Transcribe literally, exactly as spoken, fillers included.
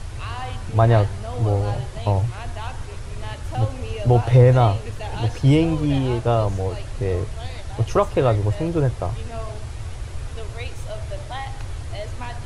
만약 뭐 어 뭐 배나 뭐 비행기가 뭐 이렇게 뭐 추락해가지고 생존했다.